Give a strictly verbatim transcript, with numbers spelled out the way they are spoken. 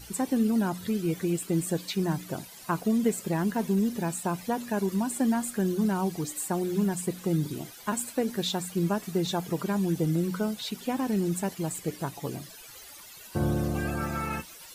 Țată în luna aprilie că este însărcinată. Acum despre Anca Dumitra s-a aflat că ar urma să nască în luna august sau în luna septembrie, astfel că și-a schimbat deja programul de muncă și chiar a renunțat la spectacole.